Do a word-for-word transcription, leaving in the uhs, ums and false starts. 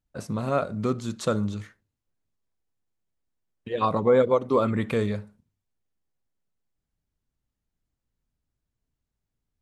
اسمها دوج تشالنجر. هي عربية برضو أمريكية.